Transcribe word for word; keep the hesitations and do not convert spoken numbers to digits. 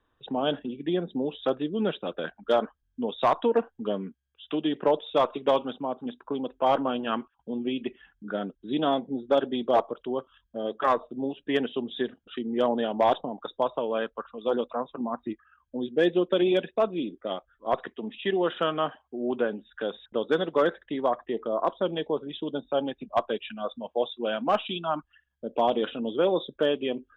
Tas maina ikdienas mūsu sadzīvi universitātē, gan no satura, gan studiju procesā, cik daudz mēs mācāmies par klimata pārmaiņām un vidi, gan zinātnes darbībā par to, kāds mūsu pienesums ir šīm jaunajām vārsmām, kas pasaulē ir par šo zaļo transformāciju. Un visbeidzot arī ar sadzīvi, kā atkritumu šķirošana, ūdens, kas daudz energoefektīvāk tiek apsaimniekot, visu ūdens saimniecību, atteikšanās no fosilējām mašīnām, pāriešana uz velosipēdiem,